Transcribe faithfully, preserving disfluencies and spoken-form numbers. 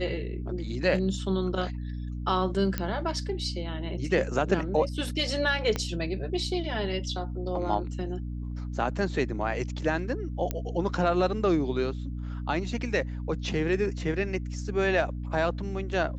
eee, Hani iyi de günün sonunda aldığın karar başka bir şey yani iyi de zaten etkilenme, o süzgecinden geçirme gibi bir şey yani etrafında olan tamam biteni. zaten söyledim o etkilendin o, o- onu kararlarını da uyguluyorsun. Aynı şekilde o çevrede çevrenin etkisi böyle hayatım boyunca